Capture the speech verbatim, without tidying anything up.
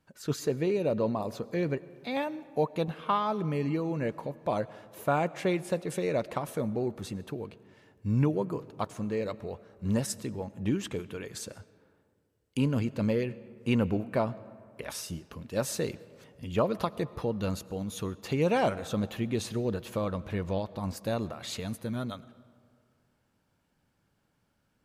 så serverar de alltså över en och en halv miljoner koppar Fairtrade-certifierat kaffe ombord på sina tåg. Något att fundera på nästa gång du ska ut och resa. In och hitta mer, in och boka S J punkt se. Jag vill tacka poddens sponsor T R R som är trygghetsrådet för de privatanställda tjänstemännen.